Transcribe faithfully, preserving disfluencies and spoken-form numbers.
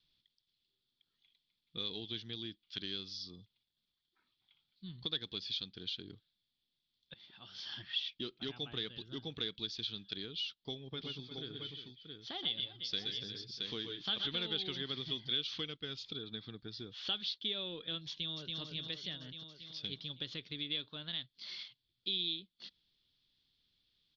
Uh, ou dois mil e treze. Hum. Quando é que a PlayStation três saiu? Eu, eu, comprei a, eu comprei a PlayStation três com o Battlefield três. Sério? Sim, sim, sim, sim. Foi a primeira vez que eu joguei Battlefield três foi na P S três, nem foi no P C. Sabes que eu, eu antes tinha, só tinha P C, né? E tinha um P C que dividia com o André. E